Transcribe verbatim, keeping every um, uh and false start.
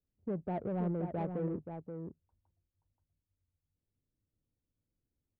yadda ira mai zagaye